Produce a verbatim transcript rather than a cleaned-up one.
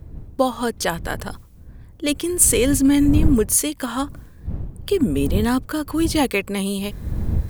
بہت چاہتا تھا لیکن سیلز مین نے مجھ سے کہا کہ میرے ناپ کا کوئی جیکٹ نہیں ہے۔